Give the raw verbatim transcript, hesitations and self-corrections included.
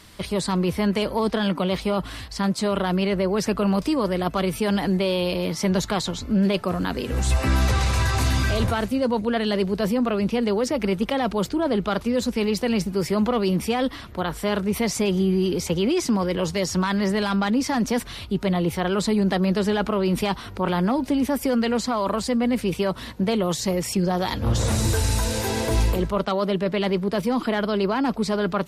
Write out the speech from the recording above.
Colegio San Vicente, otra en el Colegio Sancho Ramírez de Huesca, con motivo de la aparición de sendos casos de coronavirus. El Partido Popular en la Diputación Provincial de Huesca critica la postura del Partido Socialista en la institución provincial por hacer, dice, seguidismo de los desmanes de Lambán y Sánchez y penalizar a los ayuntamientos de la provincia por la no utilización de los ahorros en beneficio de los eh, ciudadanos. El portavoz del P P en la Diputación, Gerardo Oliván, ha acusado al Partido